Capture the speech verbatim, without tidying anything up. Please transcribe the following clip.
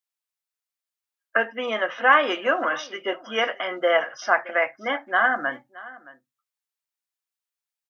It wiene frije jonges dy't it hjir en dêr sakrekt net namen.